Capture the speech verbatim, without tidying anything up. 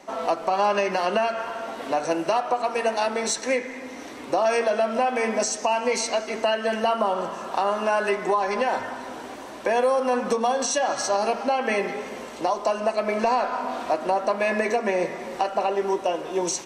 at panganay na anak, naghanda pa kami ng aming script dahil alam namin na Spanish at Italian lamang ang uh, lingwahe niya. Pero nang duman siya sa harap namin, nautal na kaming lahat at natameme kami at nakalimutan yung